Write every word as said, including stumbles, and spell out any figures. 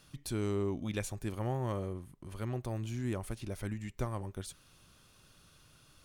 euh, où il la sentait vraiment, euh, vraiment tendue et en fait il a fallu du temps avant qu'elle se...